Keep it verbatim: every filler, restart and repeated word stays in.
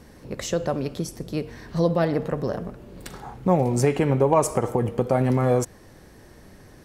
якщо там якісь такі глобальні проблеми. Ну, з якими до вас приходять питаннями?